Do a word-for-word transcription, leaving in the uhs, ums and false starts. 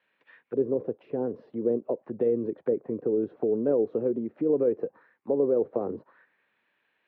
There is not a chance. You went up to Dens expecting to lose four nil, so how do you feel about it? Motherwell fans,